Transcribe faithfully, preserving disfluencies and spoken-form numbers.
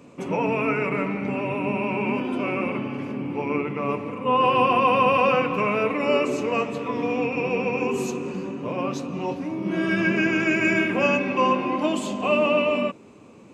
Teure Mutter, Wolga breite Russlands Fluss, hast noch nie an Dontos Haus.